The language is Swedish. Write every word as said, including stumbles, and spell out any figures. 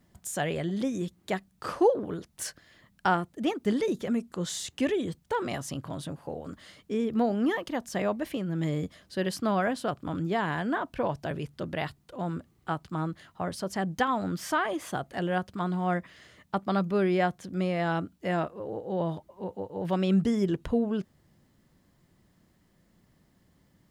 är lika coolt. Att det är inte lika mycket att skryta med sin konsumtion. I många kretsar jag befinner mig i så är det snarare så att man gärna pratar vitt och brett om att man har så att säga downsizat eller att man har att man har börjat med eh, och, och, och, och vara med i en bilpool.